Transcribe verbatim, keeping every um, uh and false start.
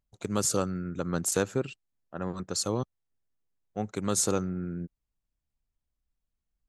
ممكن مثلا لما نسافر انا وانت سوا، ممكن مثلا